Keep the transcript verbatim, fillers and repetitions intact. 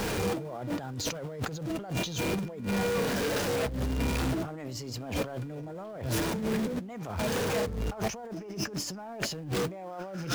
What I'd done straight away because the blood just went. I've never seen so much blood in all my life. Never. I've tried to be a good Samaritan. Now I won't be